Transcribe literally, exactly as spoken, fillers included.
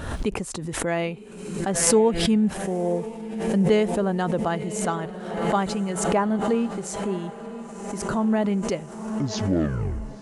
thickest of the fray. I saw him fall, and there fell another by his side, fighting as gallantly as he, his comrade in death.